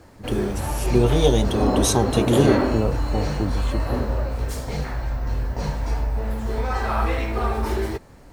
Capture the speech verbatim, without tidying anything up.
de fleurir et de, de s'intégrer.